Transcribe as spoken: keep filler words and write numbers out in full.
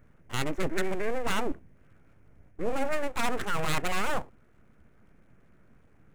อ่านหนังสือพิมพ์วันนี้หรือยังรู้ไหมว่าตามข่าวหลักแล้ว